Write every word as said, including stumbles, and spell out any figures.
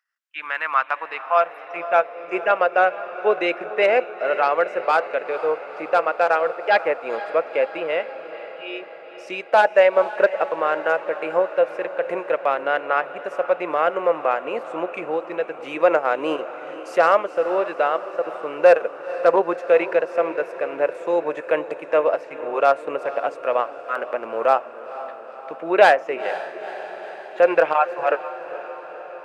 कि मैंने माता को देखा और सीता सीता माता को देखते हैं रावण से बात करते हो, तो सीता माता रावण से क्या कहती हैं? उस वक्त कहती हैं कि सीता तैमम कृत अपमाना कटिहो तब सिर कठिन कृपाना नाहित सपदि मानुमम बानी सुमुखी होती न जीवन हानि श्याम सरोज दाम सब सुंदर तबु भुज करी कर सम दस कंधर सो भुज कंठ की तव असि घोरा सुन सट अस प्रवान पन मोरा। तो पूरा ऐसे ही है। चंद्रहास हर